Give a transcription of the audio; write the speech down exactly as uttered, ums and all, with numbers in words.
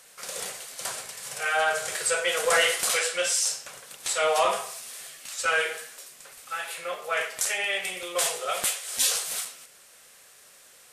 uh, because I've been away for Christmas, so on. So I cannot wait any longer